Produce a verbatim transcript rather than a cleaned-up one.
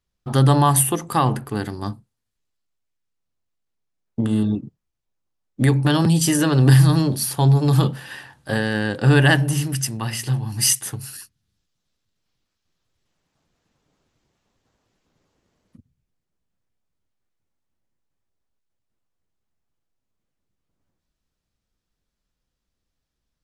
Adada mahsur kaldıkları mı? Ee, Yok, ben onu hiç izlemedim. Ben onun sonunu e, öğrendiğim için başlamamıştım.